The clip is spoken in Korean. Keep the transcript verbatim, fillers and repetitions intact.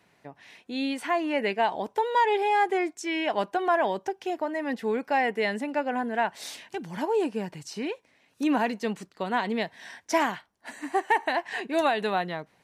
이 사이에 내가 어떤 말을 해야 될지, 어떤 말을 어떻게 꺼내면 좋을까에 대한 생각을 하느라 뭐라고 얘기해야 되지? 이 말이 좀 붙거나 아니면 자! 요 말도 많이 하고.